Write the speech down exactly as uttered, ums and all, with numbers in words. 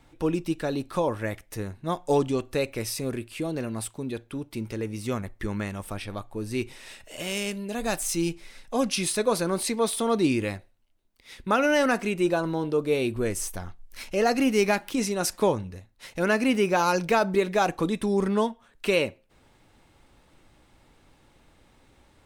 politically correct, no? Odio te che sei un ricchione, lo nascondi a tutti in televisione, più o meno faceva così. E ragazzi, oggi queste cose non si possono dire. Ma non è una critica al mondo gay questa, è la critica a chi si nasconde, è una critica al Gabriel Garco di turno che